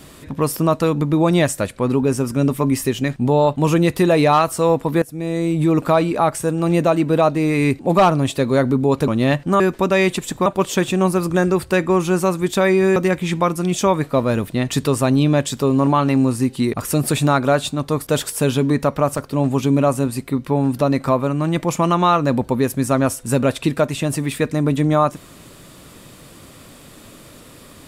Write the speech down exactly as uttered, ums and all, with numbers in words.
po prostu na to by było nie stać, po drugie ze względów logistycznych, bo może nie tyle ja, co powiedzmy Julka i Axel, no nie daliby rady ogarnąć tego, jakby było tego, nie? No podajecie przykład, a po trzecie, no ze względów tego, że zazwyczaj jakichś bardzo niszowych coverów, nie? Czy to z anime, czy to normalnej muzyki, a chcąc coś nagrać, no to też chcę, żeby ta praca, którą włożymy razem z ekipą w dany cover, no nie poszła na marne, bo powiedzmy zamiast zebrać kilka tysięcy wyświetleń, będzie miała